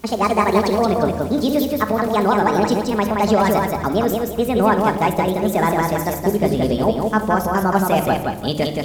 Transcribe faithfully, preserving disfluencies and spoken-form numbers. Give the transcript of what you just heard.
A chegada da variante Ômicron, indícios apontam que a nova variante é mais contagiosa. Ao menos dezenove capitais também cancelaram as festas públicas de Réveillon após a nova cepa. Entre